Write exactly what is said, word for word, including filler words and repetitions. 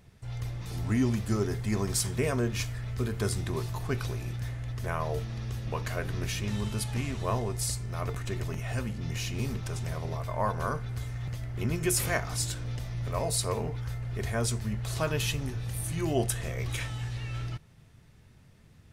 really good at dealing some damage, but it doesn't do it quickly. Now, what kind of machine would this be? Well, it's not a particularly heavy machine, it doesn't have a lot of armor, and it gets fast. And also, it has a replenishing fuel tank.